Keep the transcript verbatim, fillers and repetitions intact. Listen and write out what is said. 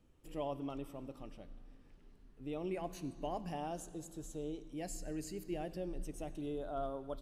withdraw the money from the contract. The only option Bob has is to say, yes, I received the item, it's exactly uh, what